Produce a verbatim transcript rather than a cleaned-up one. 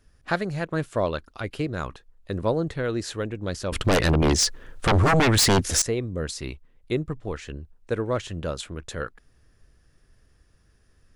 Having had my frolic, I came out, and voluntarily surrendered myself to my enemies, from whom I received the same mercy, in proportion, that a Russian does from a Turk.